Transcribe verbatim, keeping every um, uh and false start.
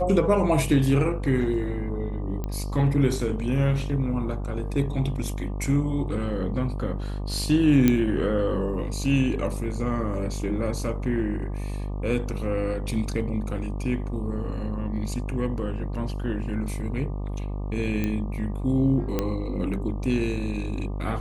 Tout d'abord, moi, je te dirais que, comme tu le sais bien, chez moi, la qualité compte plus que tout. Euh, donc, euh, si, euh, si en faisant euh, cela, ça peut être euh, d'une très bonne qualité pour euh, mon site web, je pense que je le ferai. Et du coup, euh, le côté